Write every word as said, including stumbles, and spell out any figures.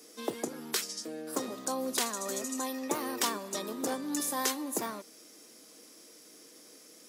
Không một câu chào em anh đã vào nhà những đấm sáng sao.